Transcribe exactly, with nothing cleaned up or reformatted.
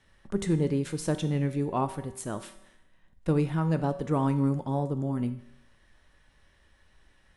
Opportunity for such an interview offered itself, though he hung about the drawing room all the morning.